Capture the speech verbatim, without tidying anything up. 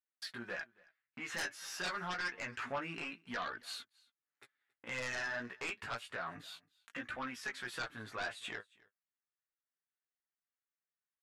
do that. He's had seven hundred twenty-eight yards and eight touchdowns and twenty-six receptions last year.